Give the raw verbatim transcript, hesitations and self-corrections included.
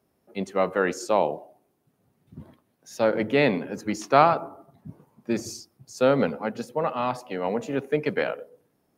into our very soul. So again, as we start this sermon, I just want to ask you, I want you to think about it.